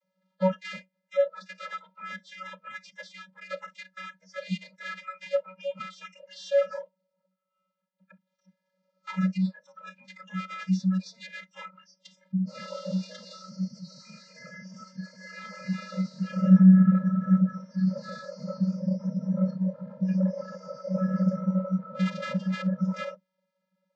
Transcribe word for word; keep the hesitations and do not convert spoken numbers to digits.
porque formas de trabajo para acción, planificación, por la parte de la problema, nosotros solo ahora tiene la toca de multiplicar y se van a generar formas.